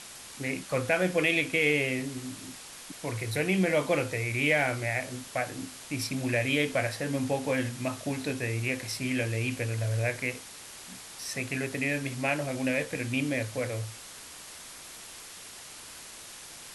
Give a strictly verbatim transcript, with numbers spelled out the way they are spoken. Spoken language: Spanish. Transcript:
Me, contame, ponele que, porque yo ni me lo acuerdo, te diría, me, ha- pa- disimularía y para hacerme un poco el más culto te diría que sí, lo leí, pero la verdad que sé que lo he tenido en mis manos alguna vez, pero ni me acuerdo.